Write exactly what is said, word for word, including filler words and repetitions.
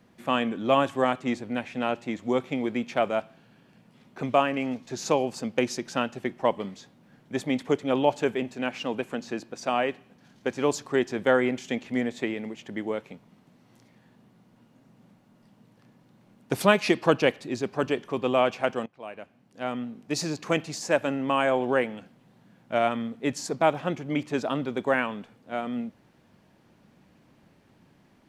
We find large varieties of nationalities working with each other, combining to solve some basic scientific problems. This means putting a lot of international differences aside, but it also creates a very interesting community in which to be working. The flagship project is a project called the Large Hadron Collider. Um, this is a twenty-seven mile ring. Um, it's about one hundred meters under the ground. Um,